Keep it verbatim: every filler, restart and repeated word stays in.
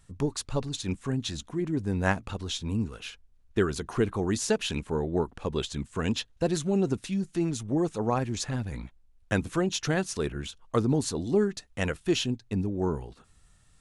Books published in French is greater than that published in English. There is a critical reception for a work published in French that is one of the few things worth a writer's having. And the French translators are the most alert and efficient in the world.